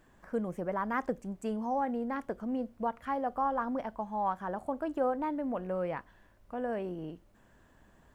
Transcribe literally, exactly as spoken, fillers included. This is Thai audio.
คือหนูเสียเวลาหน้าตึกจริงๆเพราะวันนี้หน้าตึกเขามีวัดไข้แล้วก็ล้างมือแอลกอฮอล์ค่ะแล้วคนก็เยอะแน่นไปหมดเลยอ่ะก็เลย